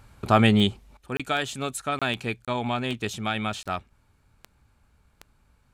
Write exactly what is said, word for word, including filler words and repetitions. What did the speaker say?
ために取り返しのつかない結果を招いてしまいました。